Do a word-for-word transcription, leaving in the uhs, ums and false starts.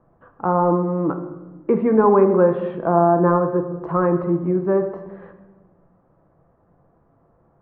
Um, if you know English, uh, now is the time to use it.